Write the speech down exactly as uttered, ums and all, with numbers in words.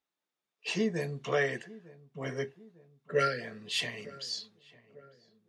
He then played with the Graham Shames.